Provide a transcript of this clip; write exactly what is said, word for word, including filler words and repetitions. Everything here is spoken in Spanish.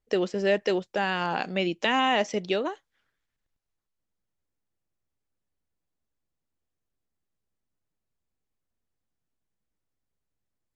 ¿Te gusta hacer? ¿Te gusta meditar, hacer yoga?